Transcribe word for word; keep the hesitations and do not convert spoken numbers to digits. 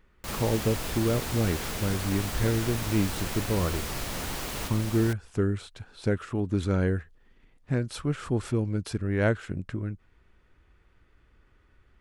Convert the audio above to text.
called up throughout life by the imperative needs of the body. Hunger, thirst, sexual desire, and wish fulfillments in reaction to an